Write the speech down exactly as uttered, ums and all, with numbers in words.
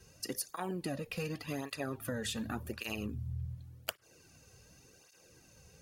its own dedicated handheld version of the game.